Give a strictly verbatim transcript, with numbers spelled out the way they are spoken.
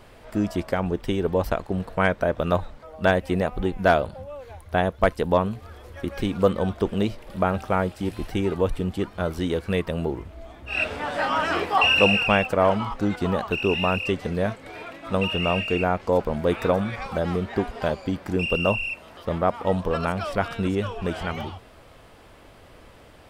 cứ chỉ cầm với thi là bao sạ cung khoai tại bản nô đây chỉ nẹp được đảo tại bạch chợ bón vị thi bên ông tục ní ban khai chia vị thi là bao chuyên chiết à gì ở này tầng mù đông khoai crom cứ chỉ nẹp từ tụ ban chơi chân nhé nông cho nông cây la co bằng bay crom đại miền tục tại pi kêu bản nô sầm ráp ông bờ nang sạc niaในឆ្នាំនេះ